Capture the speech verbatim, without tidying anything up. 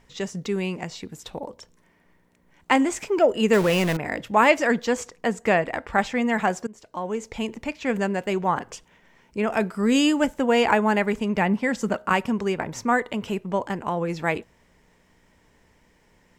just doing as she was told. And this can go either way in a marriage. Wives are just as good at pressuring their husbands to always paint the picture of them that they want. You know, agree with the way I want everything done here so that I can believe I'm smart and capable and always right.